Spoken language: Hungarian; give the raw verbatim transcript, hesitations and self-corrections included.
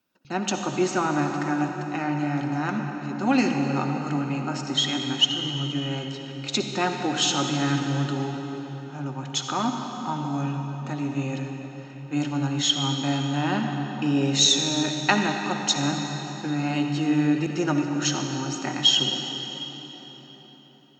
Nem csak a bizalmát kellett elnyernem, ugye Dolly Rólamról még azt is érdemes tudni, hogy ő egy kicsit tempósabb jármódú lovacska, angol telivér vérvonal is van benne, és ennek kapcsán ő egy dinamikusabb mozdású.